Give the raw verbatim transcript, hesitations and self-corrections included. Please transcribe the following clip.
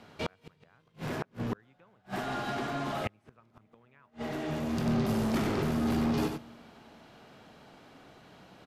I asked my dad, Dad, where are you going? And he says, I'm, I'm going out.